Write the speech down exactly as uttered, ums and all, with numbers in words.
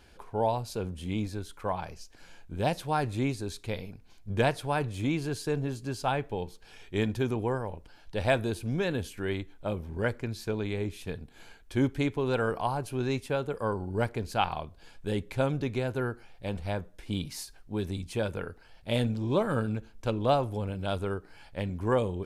Cross of Jesus Christ. That's why Jesus came. That's why Jesus sent His disciples into the world to have this ministry of reconciliation. Two people that are at odds with each other are reconciled. They come together and have peace with each other and learn to love one another and grow